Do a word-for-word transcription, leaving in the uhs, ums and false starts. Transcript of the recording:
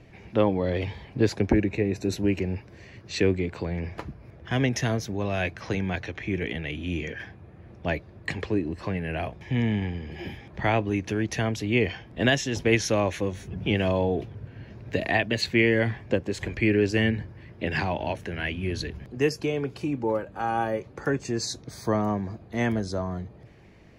Don't worry, this computer case this weekend, she'll get clean. How many times will I clean my computer in a year? Like, completely clean it out? Hmm, probably three times a year. And that's just based off of, you know, the atmosphere that this computer is in and how often I use it. This gaming keyboard I purchased from Amazon.